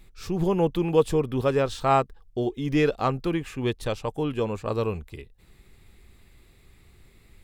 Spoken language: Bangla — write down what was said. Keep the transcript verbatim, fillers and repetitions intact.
শুভ নতুন বছর দুহাজার সাত ও ঈদের আন্তরিক শুভেচ্ছা সকল জনসাধারণকে